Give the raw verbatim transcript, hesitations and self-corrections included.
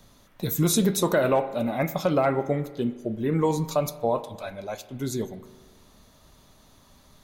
Der flüssige Zucker erlaubt eine einfache Lagerung, den problemlosen Transport und eine leichte Dosierung.